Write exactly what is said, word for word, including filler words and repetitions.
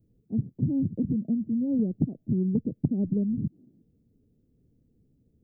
Of course, as an engineer, we are taught to look at problems